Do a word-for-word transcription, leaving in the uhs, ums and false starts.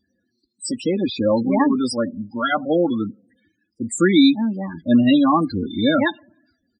cicada shells. Yeah. We'll just like grab hold of the, the tree oh, yeah. and hang on to it. Yeah. Yep.